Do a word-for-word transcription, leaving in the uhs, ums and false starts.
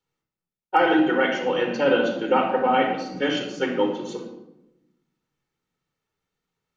Highly directional antennas do not provide a sufficient signal to support